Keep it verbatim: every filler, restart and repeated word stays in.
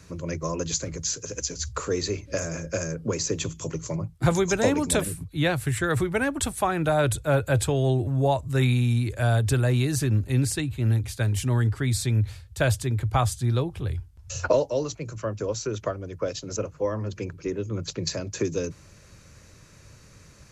in Donegal. I just think it's it's it's crazy uh, uh, wastage of public funding. Have we been able to? F- yeah, for sure. Have we been able to find out uh, at all what the uh, delay is in, in seeking an extension or increasing testing capacity locally? All, all that's been confirmed to us as part of my question is that a form has been completed and it's been sent to the